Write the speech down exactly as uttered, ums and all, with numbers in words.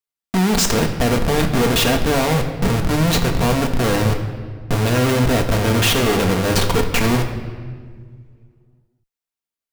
He reached it at a point where the chaparral impinged upon the plain, and there ended up under the shade of a mesquite tree.